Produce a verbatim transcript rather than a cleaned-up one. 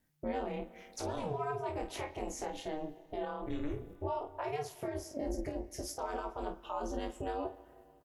Really? It's really more of like a check-in session, you know? Mm-hmm. Well, I guess first it's good to start off on a positive note.